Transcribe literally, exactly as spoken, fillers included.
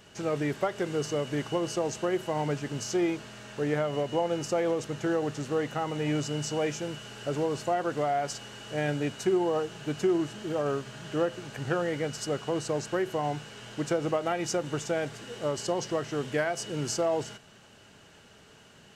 Of the effectiveness of the closed cell spray foam, as you can see, where you have a blown-in cellulose material, which is very commonly used in insulation, as well as fiberglass, and the two are the two are directly comparing against uh, closed cell spray foam, which has about ninety-seven percent uh, cell structure of gas in the cells.